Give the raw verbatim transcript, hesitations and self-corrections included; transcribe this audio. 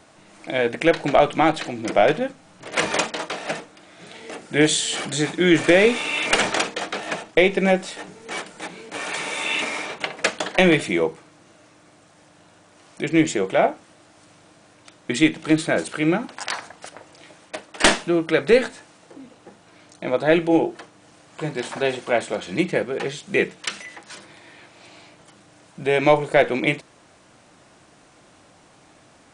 Uh, de klep komt automatisch komt naar buiten. Dus er zit U S B, Ethernet en wifi op. Dus nu is hij al klaar. U ziet de printsnelheid is prima. Doe de klep dicht. En wat een heleboel printers van deze prijsklasse niet hebben is dit. De mogelijkheid om in te